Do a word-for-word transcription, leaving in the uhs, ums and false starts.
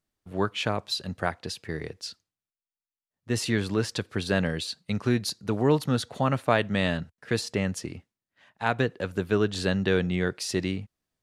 workshops and practice periods. This year's list of presenters includes the world's most quantified man, Chris Dancy, abbot of the Village Zendo in New York City,